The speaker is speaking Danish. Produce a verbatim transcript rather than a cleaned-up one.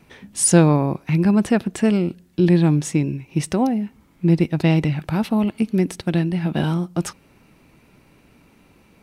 Så han kommer til at fortælle lidt om sin historie med det at være i det her parforhold, ikke mindst hvordan det har været at